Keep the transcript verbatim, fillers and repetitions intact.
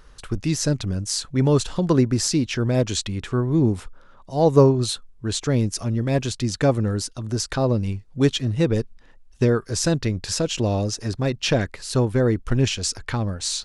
With these sentiments, we most humbly beseech your majesty to remove all those restraints on your majesty's governors of this colony which inhibit their assenting to such laws as might check so very pernicious a commerce.